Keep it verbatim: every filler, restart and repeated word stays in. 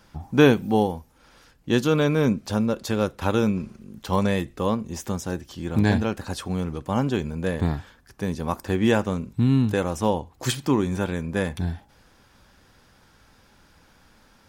네, 뭐 예전에는 잔나, 제가 다른 전에 있던 이스턴 사이드킥이랑 네. 밴드할 때 같이 공연을 몇 번 한 적이 있는데 네. 그때는 이제 막 데뷔하던 음. 때라서 구십 도로 인사를 했는데 네.